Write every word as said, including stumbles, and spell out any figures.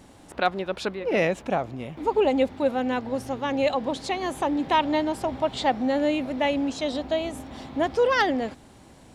Sprawnie to przebiega? Nie, sprawnie. W ogóle nie wpływa na głosowanie. Obostrzenia sanitarne no, są potrzebne, no i wydaje mi się, że to jest naturalne.